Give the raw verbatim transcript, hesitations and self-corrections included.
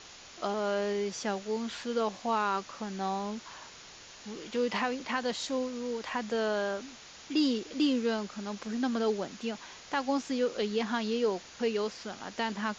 呃，小公司的话，可能不就是它它的收入，它的利利润可能不是那么的稳定。大公司有呃银行也有亏有损了，但它